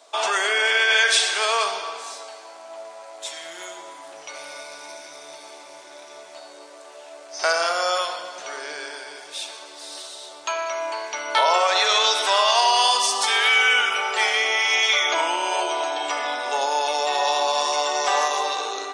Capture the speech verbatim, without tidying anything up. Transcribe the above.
Precious to me. How precious are your thoughts to me, oh Lord.